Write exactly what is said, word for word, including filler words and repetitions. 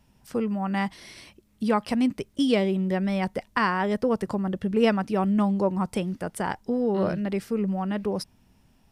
fullmåne. Jag kan inte erinra mig att det är ett återkommande problem att jag någon gång har tänkt att så här, åh, mm. när det är fullmåne då